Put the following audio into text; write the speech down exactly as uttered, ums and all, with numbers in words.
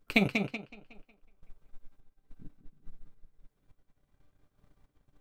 King, king, king, king, king.